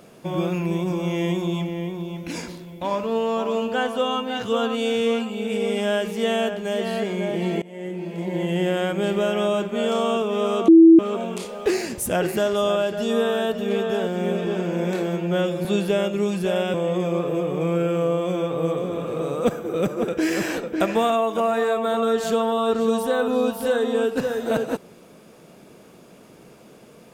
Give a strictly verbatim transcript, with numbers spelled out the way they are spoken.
کنیم آروم آروم غذا میخوری اذیت نشی همه برات میاد سرسلامتی بهت میدن مخصوصا روزم اما آقای من و شما روزه بود سید